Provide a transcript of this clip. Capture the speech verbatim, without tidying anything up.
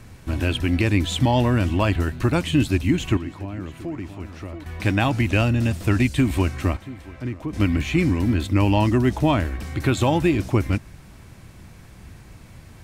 and has been getting smaller and lighter. Productions that used to require a forty-foot truck can now be done in a thirty-two-foot truck. An equipment machine room is no longer required because all the equipment